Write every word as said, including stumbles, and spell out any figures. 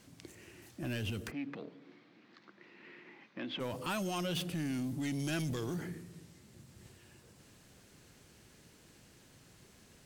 and as a people. And so I want us to remember